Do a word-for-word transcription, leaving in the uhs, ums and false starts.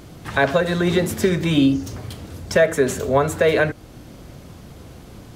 I pledge allegiance to thee, Texas, one state under